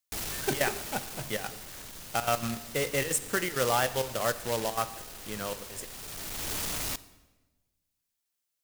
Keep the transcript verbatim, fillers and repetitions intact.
Yeah, yeah. Um, it, it is pretty reliable. The Artful lock, you know, is